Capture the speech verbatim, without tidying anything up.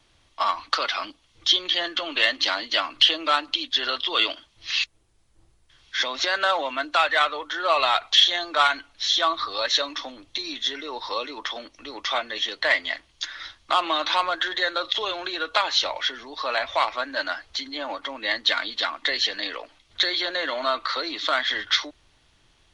啊，课程今天重点讲一讲天干地支的作用。首先呢，我们大家都知道了天干相合相冲，地支六合六冲六穿这些概念。那么它们之间的作用力的大小是如何来划分的呢？今天我重点讲一讲这些内容。这些内容呢，可以算是初